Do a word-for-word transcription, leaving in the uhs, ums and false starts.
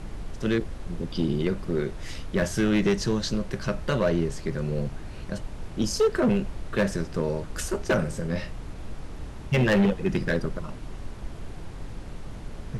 ストレートの時よく安売りで調子乗って買ったはいいですけども、いっしゅうかんくらいすると腐っちゃうんですよね。変な匂いが出てきたりとか。